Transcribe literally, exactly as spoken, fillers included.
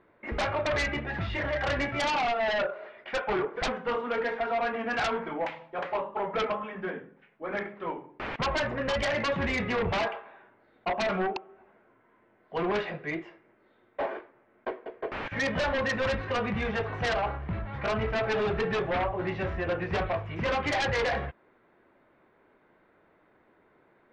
سي با كومبابيليتي باسكو الشيخ اللي قريني فيها كيف يقولوا فاش درس ولا كاش حاجه راني هنا نعاود له يا با بروبليم عقلي ندير وانا قلتو ما فهمت منا كاع لي باسو لي يديو الباك ابارمو قول واش حبيت Je suis vraiment désolé parce que la vidéo جات قصيره راني فيها بيريود دي ديفوار وديجا سي لا دوزيام بارتي سي راكي العاده